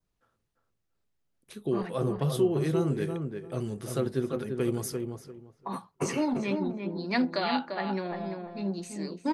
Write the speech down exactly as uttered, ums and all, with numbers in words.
結構、はい。あの、場所を選んで、あの、出されてる方いっぱいいますよ。あ、そうなんですね。なんか、あの、テニス、本